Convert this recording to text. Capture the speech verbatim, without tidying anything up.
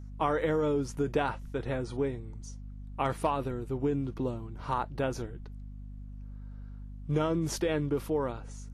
Our arrows the death that has wings, our father the wind-blown hot desert. None stand before us,